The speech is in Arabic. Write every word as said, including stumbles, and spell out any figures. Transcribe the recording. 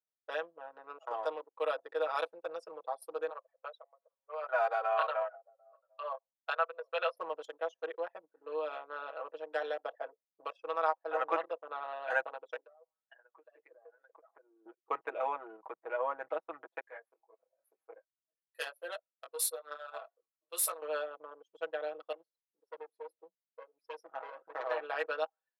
فاهم؟ يعني أنا مش آه. مهتم بالكورة قد كده، عارف أنت الناس المتعصبة دي أنا ما باحبهاش عامةً، اللي هو لا، لا، لا، لا، أنا لا، لا، لا. آه، أنا بالنسبة لي أصلًا ما باشجعش فريق واحد، اللي هو أنا أنا باشجع اللعبة الحلوة، برشلونة لعب حلو أنا كنت النهارده فأنا أنا فأنا باشجعه. أنا كنت كده، أنا كنت ال كنت الأول كنت الأول أنت أصلًا بتشجع إيه في الكورة في الفرق؟ كفرق بُص أنا بُص أنا ما مش باشجع الأهلي خالص بسبب سياسته، بسبب سياسة آه. اللعيبة ده.